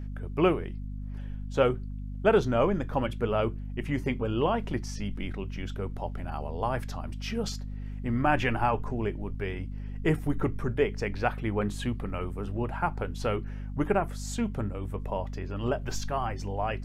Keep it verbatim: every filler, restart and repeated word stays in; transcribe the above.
Kablooey. So let us know in the comments below if you think we're likely to see Betelgeuse go pop in our lifetimes. Just imagine how cool it would be if we could predict exactly when supernovas would happen. So we could have supernova parties and let the skies light